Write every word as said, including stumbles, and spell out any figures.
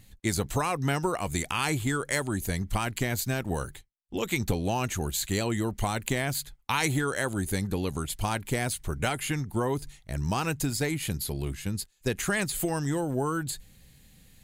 is a proud member of the I Hear Everything Podcast Network. Looking to launch or scale your podcast? I Hear Everything delivers podcast production, growth, and monetization solutions that transform your words